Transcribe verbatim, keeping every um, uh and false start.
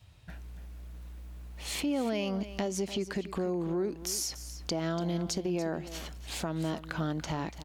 feeling as if you could grow roots down into the earth from that contact.